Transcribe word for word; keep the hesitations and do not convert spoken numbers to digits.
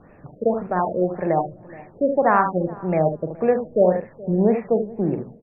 vruchtbaar overleg gisteravond met het cluster Nieuwe Structuur.